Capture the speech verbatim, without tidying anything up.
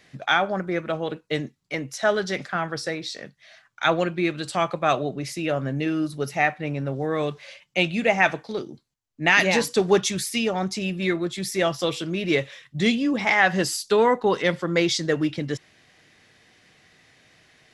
I want to be able to hold an intelligent conversation. I want to be able to talk about what we see on the news, what's happening in the world, and you to have a clue, not yeah. just to what you see on T V or what you see on social media. Do you have historical information that we can discuss?